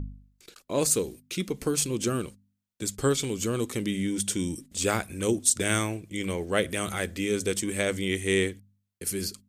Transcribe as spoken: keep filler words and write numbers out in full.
Also, keep a personal journal. This personal journal can be used to jot notes down, you know, write down ideas that you have in your head. If it's